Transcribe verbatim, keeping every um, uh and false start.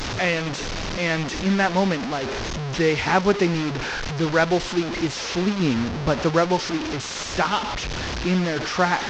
And and in that moment, like, they have what they need. The rebel fleet is fleeing, but the rebel fleet is stopped in their tracks